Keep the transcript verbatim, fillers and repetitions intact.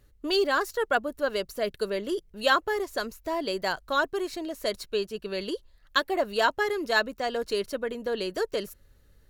మీ రాష్ట్ర ప్రభుత్వ వెబ్సైట్కు వెళ్లి వ్యాపార సంస్థ లేదా కార్పొరేషన్ల సెర్చ్ పేజీకి వెళ్లి అక్కడ వ్యాపారం జాబితాలో చేర్చబడిందో లేదో తెలుసుకోండి.